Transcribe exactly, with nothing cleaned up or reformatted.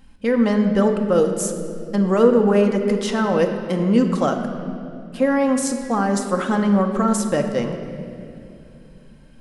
Here men built boats and rowed away to Keechawik and Nukluk, carrying supplies for hunting or prospecting.